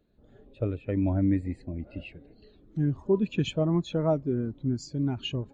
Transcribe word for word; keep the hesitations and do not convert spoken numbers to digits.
چالش‌های مهم زیست محیطی شده. خود کشور ما چقدر تونسته نقش